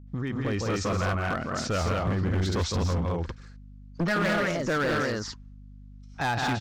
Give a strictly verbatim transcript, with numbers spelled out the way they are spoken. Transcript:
replace us on that front. So maybe there's still some hope. There is. There is. Uh, she's